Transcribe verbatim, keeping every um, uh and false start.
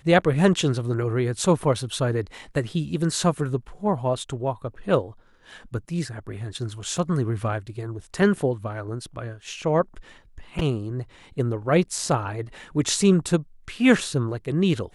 The apprehensions of the notary had so far subsided that he even suffered the poor horse to walk uphill. But these apprehensions were suddenly revived again with tenfold violence by a sharp pain in the right side, which seemed to pierce him like a needle.